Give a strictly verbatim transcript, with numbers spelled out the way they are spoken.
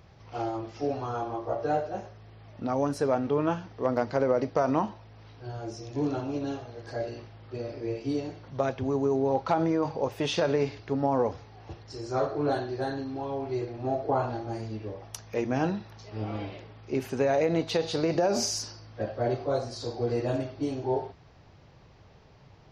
mfuma mapatata na wonse banduna bangankale bali pano na zinduna mwina ngakali we here, but we will welcome you officially tomorrow. Amen. Amen. If there are any church leaders